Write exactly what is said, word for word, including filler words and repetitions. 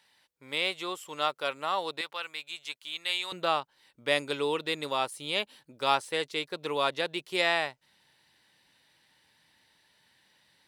में जो सुना करनां ओह्दे पर मिगी जकीन नेईं होंदा! बैंगलोर दे नवासियें गासै च इक दरोआजा दिक्खेआ ऐ!